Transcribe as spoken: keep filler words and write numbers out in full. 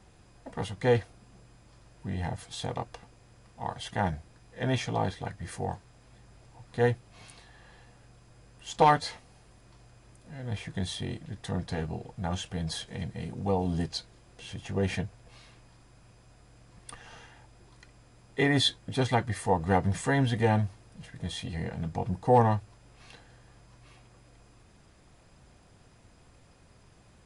I press OK. We have set up our scan. Initialize like before. OK. Start. And as you can see, the turntable now spins in a well-lit situation. It is just like before, grabbing frames again, as we can see here in the bottom corner.